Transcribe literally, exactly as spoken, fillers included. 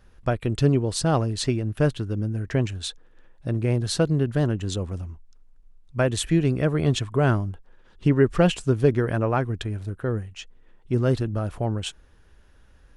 By continual sallies he infested them in their trenches, and gained sudden advantages over them. By disputing every inch of ground, he repressed the vigor and alacrity of their courage, elated by former